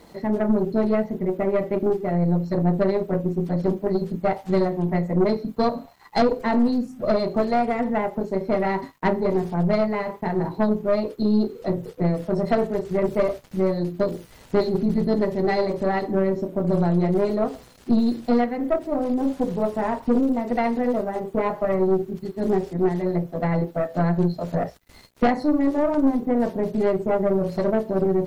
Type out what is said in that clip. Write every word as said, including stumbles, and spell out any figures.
Alejandra Montoya, secretaria técnica del Observatorio de Participación Política de las Mujeres en México, a mis eh, colegas, la consejera Adriana Favela, Tana Humphrey y el eh, consejero presidente del, del Instituto Nacional Electoral, Lorenzo Córdoba Vianello. Y el evento que hoy nos convoca tiene una gran relevancia para el Instituto Nacional Electoral y para todas nosotras. Se asume nuevamente la presidencia del Observatorio de